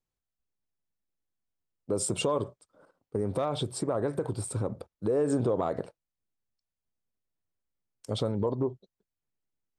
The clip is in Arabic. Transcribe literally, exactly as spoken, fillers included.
بس بشرط، ما ينفعش تسيب عجلتك وتستخبى، لازم تبقى بعجله. عشان برضو